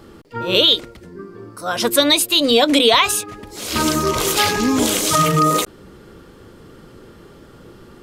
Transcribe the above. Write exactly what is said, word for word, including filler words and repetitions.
Эй, кажется, на стене грязь.